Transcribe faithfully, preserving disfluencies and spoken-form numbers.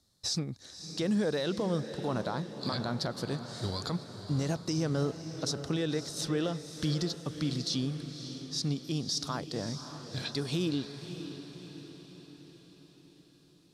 sådan, genhørte albumet på grund af dig. Mange ja. gange tak for det. You're welcome. Netop det her med, altså prøv lige at lægge Thriller, Beat It og Billie Jean sådan i en streg der, ikke? Ja. Det er jo helt...